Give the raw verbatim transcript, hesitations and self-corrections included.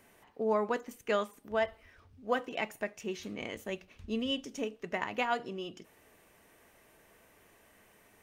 or what the skills, what, what the expectation is. Like, you need to take the bag out, you need to